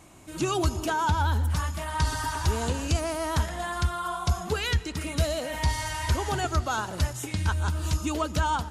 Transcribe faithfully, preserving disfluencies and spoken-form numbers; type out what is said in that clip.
You are God. Yeah, yeah. We declare. Come on, everybody. You are God.